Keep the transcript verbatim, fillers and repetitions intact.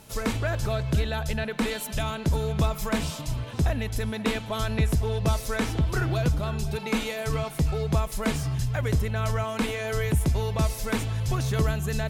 Fresh record killer in the place done uber fresh. Anything me dey on is uber fresh. Welcome to the year of uber fresh. Everything around here is uber fresh. Push your hands in the